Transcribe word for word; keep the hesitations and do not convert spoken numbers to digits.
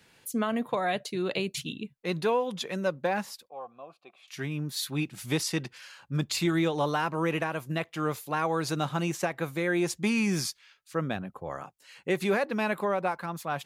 It's Manukora to a T. Indulge in the best or most extreme sweet viscid material elaborated out of nectar of flowers and the honey sac of various bees from Manukora. If you head to manukora.com slash